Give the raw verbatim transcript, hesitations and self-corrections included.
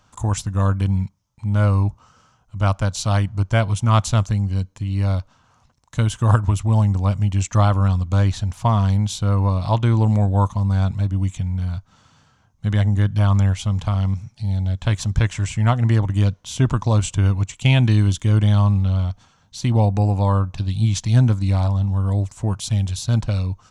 Of course, the guard didn't know about that site, but that was not something that the uh, Coast Guard was willing to let me just drive around the base and find. So uh, I'll do a little more work on that. Maybe we can, uh, maybe I can get down there sometime and uh, take some pictures. So you're not going to be able to get super close to it. What you can do is go down uh, Seawall Boulevard to the east end of the island where old Fort San Jacinto